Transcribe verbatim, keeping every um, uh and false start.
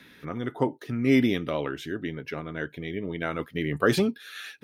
and I'm going to quote Canadian dollars here, being that John and I are Canadian, we now know Canadian pricing.